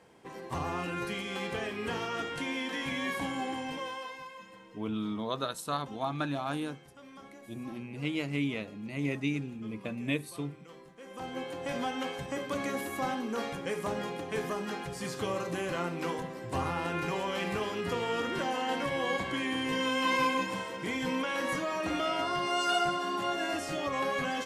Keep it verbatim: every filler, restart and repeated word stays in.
والوضع صعب وهو عمال يعيط ان ان هي هي ان هي دي اللي كان نفسه.